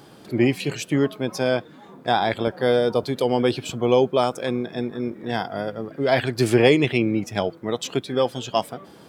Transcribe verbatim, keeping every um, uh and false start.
een briefje gestuurd met uh, ja, eigenlijk, uh, dat u het allemaal een beetje op zijn beloop laat en, en, en ja, uh, u eigenlijk de vereniging niet helpt. Maar dat schudt u wel van zich af, hè?